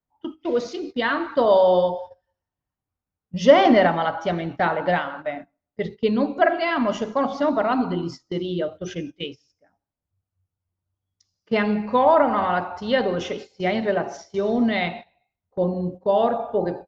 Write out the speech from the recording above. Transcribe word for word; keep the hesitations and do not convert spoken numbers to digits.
tutto questo impianto genera malattia mentale grave, perché non parliamo, cioè quando stiamo parlando dell'isteria ottocentesca, che è ancora una malattia dove si è in relazione con un corpo che